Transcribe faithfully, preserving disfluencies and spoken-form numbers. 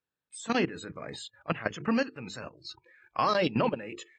Cider's advice on how to promote themselves. I nominate